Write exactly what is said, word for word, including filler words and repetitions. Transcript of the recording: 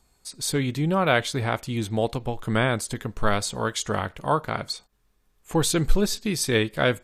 So you do not actually have to use multiple commands to compress or extract archives. For simplicity's sake, I have